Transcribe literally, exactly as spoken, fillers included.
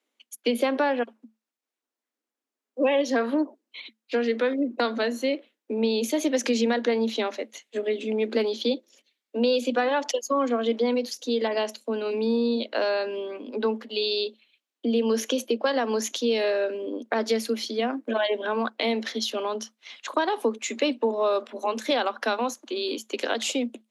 C'était sympa, genre. Ouais, j'avoue. Genre, j'ai pas vu le temps passer. Mais ça, c'est parce que j'ai mal planifié, en fait. J'aurais dû mieux planifier. Mais c'est pas grave, de toute façon, genre, j'ai bien aimé tout ce qui est la gastronomie. Euh, donc, les, les mosquées, c'était quoi la mosquée euh, Hagia Sophia? Genre, elle est vraiment impressionnante. Je crois là, faut que tu payes pour, euh, pour rentrer, alors qu'avant, c'était, c'était gratuit.